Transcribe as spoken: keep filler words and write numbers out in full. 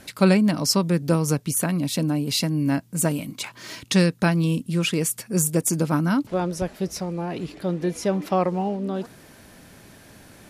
kolejne osoby do zapisania się na jesienne zajęcia. Czy pani już jest zdecydowana? Byłam zachwycona ich kondycją, formą. No i